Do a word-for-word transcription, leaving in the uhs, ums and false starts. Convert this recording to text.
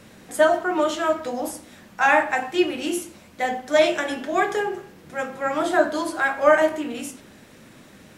Self-promotional tools are activities that play an important pro promotional tools are or activities